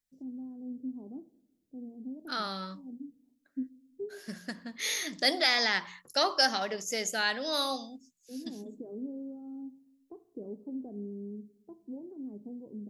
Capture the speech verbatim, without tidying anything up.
camera lên khi hộp á, tại vì em thấy rất là ờ. Tính ra là có cơ hội được xòe xòa đúng không? Đúng rồi, kiểu như tắt kiểu không cần tắt bốn năm ngày không gội